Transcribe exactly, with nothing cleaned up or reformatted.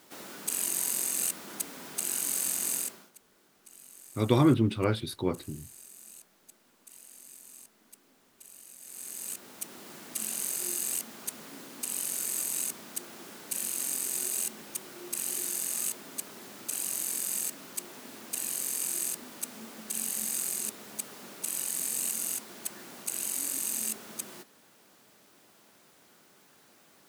나도 하면 좀 잘할 수 있을 것 같은데.